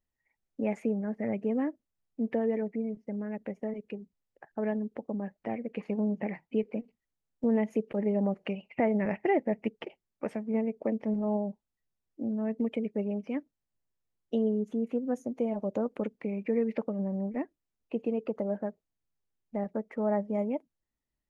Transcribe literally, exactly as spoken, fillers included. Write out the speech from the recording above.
Y así, ¿no? Se la lleva y todavía los fines de semana, a pesar de que hablan un poco más tarde, que según es a las siete, aún así, pues digamos que salen a las tres, así que, pues al final de cuentas no, no es mucha diferencia. Y sí, sí es bastante agotado porque yo lo he visto con una amiga que tiene que trabajar las ocho horas diarias